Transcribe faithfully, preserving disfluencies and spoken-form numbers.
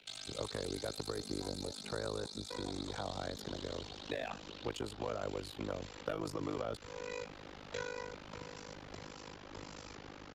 Okay, we got the break even, let's trail it and see how high it's gonna go. Yeah, which is what I was, you know, that was the move I was